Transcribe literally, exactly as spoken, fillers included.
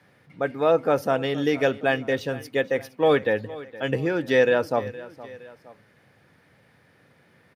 But workers on illegal plantations get exploited, and huge areas of